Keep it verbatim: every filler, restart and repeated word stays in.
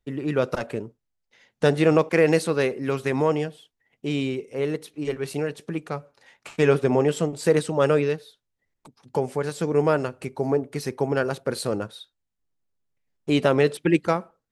y, y lo ataquen. Tanjiro no cree en eso de los demonios y, él, ex- y el vecino le explica que los demonios son seres humanoides con fuerza sobrehumana que comen, que se comen a las personas. Y también explica